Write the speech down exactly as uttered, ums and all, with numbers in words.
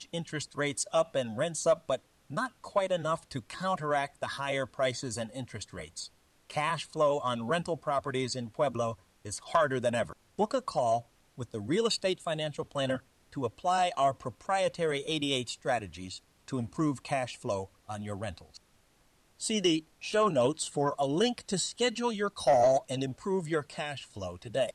interest rates up and rents up, but not quite enough to counteract the higher prices and interest rates. Cash flow on rental properties in Pueblo is harder than ever. Book a call with the Real Estate Financial Planner to apply our proprietary eighty-eight strategies to improve cash flow on your rentals. See the show notes for a link to schedule your call and improve your cash flow today.